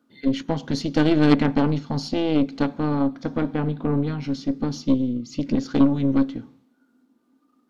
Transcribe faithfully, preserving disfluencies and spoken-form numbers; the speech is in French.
Et je pense que si tu arrives avec un permis français et que t'as pas, que t'as pas le permis colombien, je sais pas si, si te laisserait louer une voiture.